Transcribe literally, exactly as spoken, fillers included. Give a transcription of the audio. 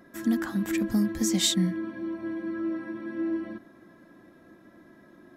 in a comfortable position.